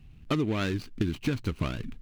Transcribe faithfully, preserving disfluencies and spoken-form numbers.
Otherwise, it is justified.